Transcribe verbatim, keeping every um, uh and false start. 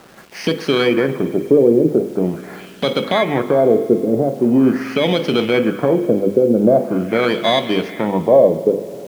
six or eight inches. It's really interesting. But the problem with that is that they have to use so much of the vegetation that then the nest is very obvious from above. But